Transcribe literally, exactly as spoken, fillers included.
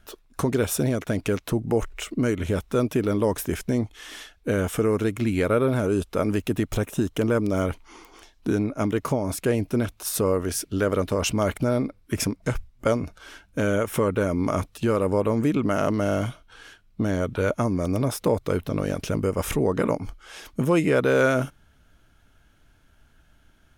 kongressen helt enkelt tog bort möjligheten till en lagstiftning eh, för att reglera den här ytan, vilket i praktiken lämnar den amerikanska internetservice-leverantörsmarknaden liksom öppen eh, för dem att göra vad de vill med, med med användarnas data utan att egentligen behöva fråga dem. Men vad är det